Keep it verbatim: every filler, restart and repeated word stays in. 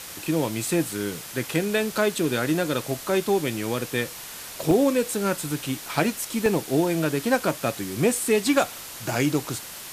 昨日は見せずで、県連会長でありながら国会答弁に追われて高熱が続き張り付きでの応援ができなかったというメッセージが代読